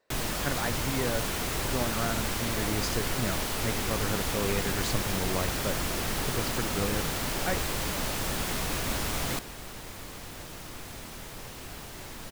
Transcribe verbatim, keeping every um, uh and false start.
kind of idea going around in the community is to, you know, make it Brotherhood affiliated or something of the like, but I think that's pretty brilliant. I